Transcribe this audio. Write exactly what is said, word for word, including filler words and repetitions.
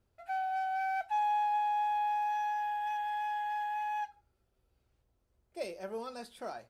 Okay, everyone, let's try.